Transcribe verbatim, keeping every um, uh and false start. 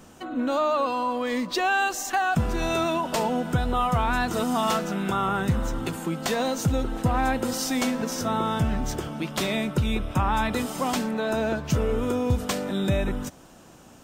No, we just have to open our eyes, our hearts and minds. If we just look right, we'll see the signs. We can't keep hiding from the truth and let it